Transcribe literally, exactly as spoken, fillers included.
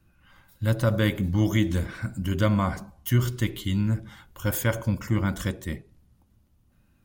L'Atabeg bouride de Dama Turtekin préfère conclure un traité.